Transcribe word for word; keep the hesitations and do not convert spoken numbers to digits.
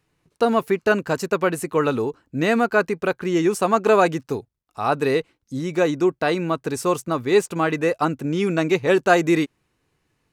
ಉತ್ತಮ ಫಿಟ್ ಅನ್ ಖಚಿತಪಡಿಸಿಕೊಳ್ಳಲು ನೇಮಕಾತಿ ಪ್ರಕ್ರಿಯೆಯು ಸಮಗ್ರವಾಗಿತ್ತು, ಆದ್ರೆ ಈಗ ಇದು ಟೈಮ್ ಮತ್ ರಿಸೋರ್ಸ್ನ ವೇಸ್ಟ್ ಮಾಡಿದೆ ಅಂತ್ ನೀವ್ ನಂಗೆ ಹೇಳ್ತಾ ಇದೀರಿ.